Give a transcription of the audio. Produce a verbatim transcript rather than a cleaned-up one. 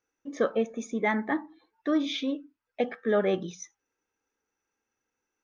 Beatrico estis sidanta, tuj ŝi ekploregis.